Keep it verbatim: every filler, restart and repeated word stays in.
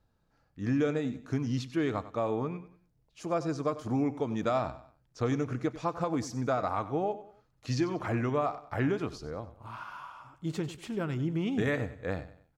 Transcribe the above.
일 년에 근 이십 조에 가까운 추가 세수가 들어올 겁니다. 저희는 그렇게 파악하고 있습니다. 라고 기재부 관료가 알려줬어요. 아, 이천십칠 년에 이미? 네. 네.